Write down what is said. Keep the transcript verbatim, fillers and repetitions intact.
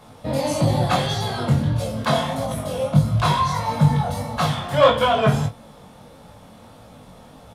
Good, fellas.